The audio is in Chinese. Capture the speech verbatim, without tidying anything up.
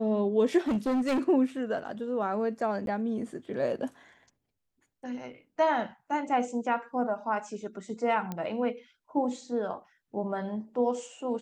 呃，我是很尊敬护士的啦，就是我还会叫人家 Miss 之类的。对，但但在新加坡的话，其实不是这样的，因为护士哦，我们多数